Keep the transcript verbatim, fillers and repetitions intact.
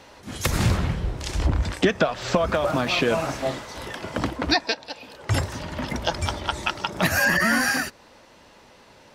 Get the fuck off my ship.